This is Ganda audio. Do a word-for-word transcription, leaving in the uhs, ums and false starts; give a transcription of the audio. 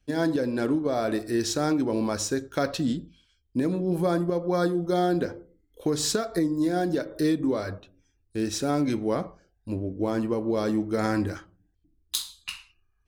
Ennyanja Nalubaale esangibwa mu masekkati ne mu buvanjuba bwa Uganda, kw'ossa ennyanja Edward esangibwa mu bugwanjuba bwa Uganda.